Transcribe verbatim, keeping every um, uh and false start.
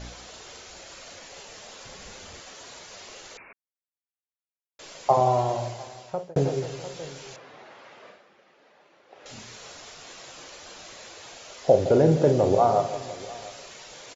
อ่าถ้าเป็นผมจะเล่นเป็นแบบว่า